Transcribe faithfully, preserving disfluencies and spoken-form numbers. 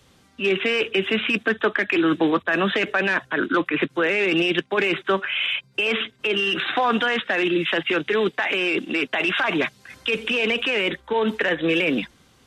Y ese ese sí, pues toca que los bogotanos sepan a, a lo que se puede venir por esto, es el Fondo de Estabilización Tributa, eh, de Tarifaria, que tiene que ver con Transmilenio.